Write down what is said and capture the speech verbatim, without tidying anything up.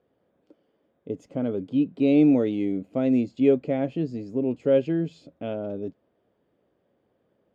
It's kind of a geek game where you find these geocaches, these little treasures. Uh, the